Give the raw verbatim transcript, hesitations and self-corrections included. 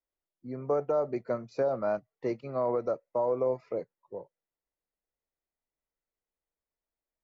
Umberto became chairman, taking over for Paolo Frecco.